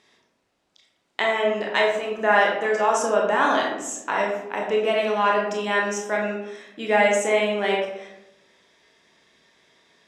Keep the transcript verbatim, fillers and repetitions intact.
And I think that there's also a balance. I've I've been getting a lot of D Ms from you guys saying like,